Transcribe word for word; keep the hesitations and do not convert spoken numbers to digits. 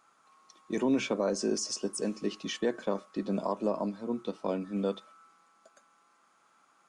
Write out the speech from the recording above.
Ironischerweise ist es letztendlich die Schwerkraft, die den Adler am Herunterfallen hindert.